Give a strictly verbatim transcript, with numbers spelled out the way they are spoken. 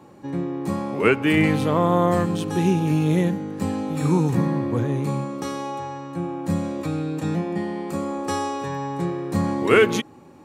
Would these arms be in your way? Would you